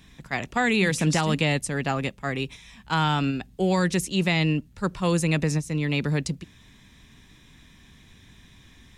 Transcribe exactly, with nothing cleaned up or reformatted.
Democratic Party or some delegates or a delegate party, um, or just even proposing a business in your neighborhood to be